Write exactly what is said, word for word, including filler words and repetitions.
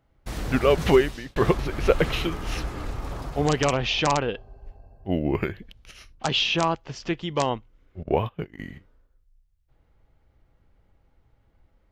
Do not blame me for Jose's actions. Oh my god, I shot it. What? I shot the sticky bomb. Why?